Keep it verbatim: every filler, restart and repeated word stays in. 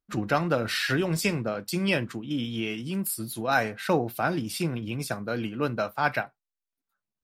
主张的实用性的经验主义也因此阻碍受反理性影响的理论的发展。